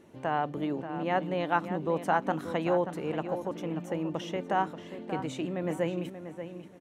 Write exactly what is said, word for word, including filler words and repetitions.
הבריאות. מיד נערכנו בהוצאת הנחיות לקוחות שנמצאים בשטח, כדי שאם הם מזהים